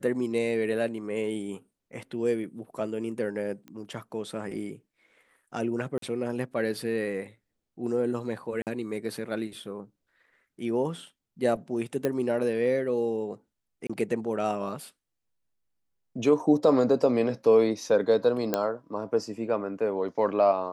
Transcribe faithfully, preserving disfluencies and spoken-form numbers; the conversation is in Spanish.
terminé de ver el anime y estuve vi- buscando en internet muchas cosas y a algunas personas les parece uno de los mejores animes que se realizó. ¿Y vos ya pudiste terminar de ver o en qué temporada vas? Yo justamente también estoy cerca de terminar, más específicamente voy por la